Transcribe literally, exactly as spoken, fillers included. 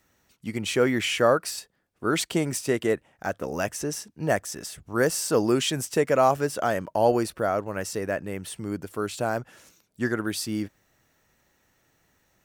You can show your Sharks versus Kings ticket at the LexisNexis Risk Solutions Ticket Office. I am always proud when I say that name smooth the first time. You're going to receive